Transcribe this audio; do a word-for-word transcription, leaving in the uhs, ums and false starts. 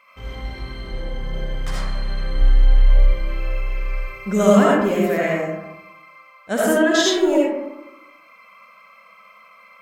Глава первая. О соотношении